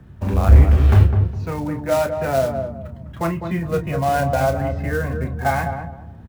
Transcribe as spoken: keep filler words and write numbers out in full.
So we've got uh, twenty-two lithium-ion batteries here in a big pack.